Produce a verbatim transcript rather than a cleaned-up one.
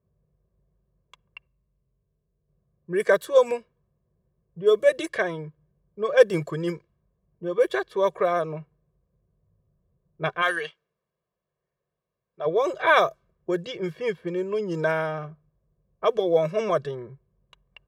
Mirikatuo mu, deɛ obedi kan no adi nkonim, deɛ obetwa toɔ koraa no na awe. Na wɔn a wodi mfimfini no nyinaa abɔ wɔn ho mmɔden.